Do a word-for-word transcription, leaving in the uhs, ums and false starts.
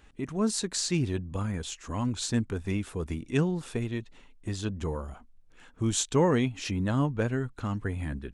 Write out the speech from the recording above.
It was succeeded by a strong sympathy for the ill-fated Isidora, whose story she now better comprehended.